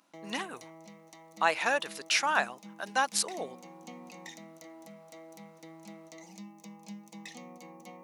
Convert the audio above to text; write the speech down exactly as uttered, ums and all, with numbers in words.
No. I heard of the trial, and that's all.